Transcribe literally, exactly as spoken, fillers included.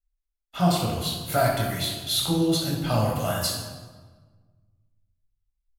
Hospitals, factories, schools, and power plants.